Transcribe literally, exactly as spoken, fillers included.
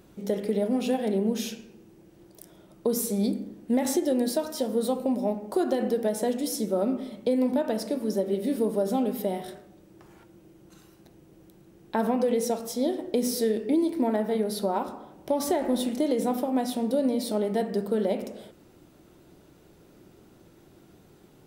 tels que les rongeurs et les mouches. Aussi, merci de ne sortir vos encombrants qu'aux dates de passage du Sivom et non pas parce que vous avez vu vos voisins le faire. Avant de les sortir, et ce uniquement la veille au soir, pensez à consulter les informations données sur les dates de collecte